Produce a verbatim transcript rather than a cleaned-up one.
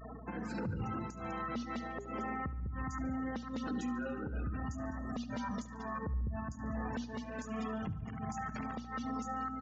Did you know that?